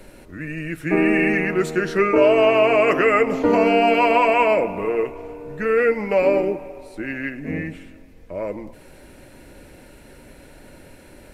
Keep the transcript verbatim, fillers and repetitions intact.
Wie vieles geschlagen habe, genau seh ich an.